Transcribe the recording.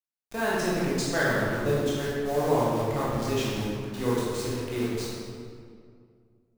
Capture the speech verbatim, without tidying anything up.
Scientific experiment will demonstrate more along the composition of your specific gates.